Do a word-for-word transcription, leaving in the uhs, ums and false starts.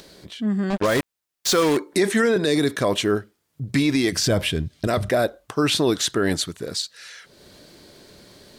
mm-hmm. right? So if you're in a negative culture, be the exception. And I've got personal experience with this.